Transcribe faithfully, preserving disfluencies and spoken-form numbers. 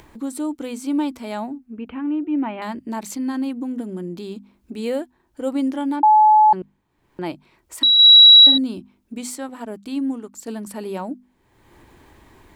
जिगुजौ ब्रैजि मायथाइयाव, बिथांनि बिमाया नारसिननानै बुंदोंमोन दि बियो रबिन्द्रनाथ टेग'रजों दिथाहोजानाय सान निकेतननि बिश्व भारती मुलुग सोलोंसालियाव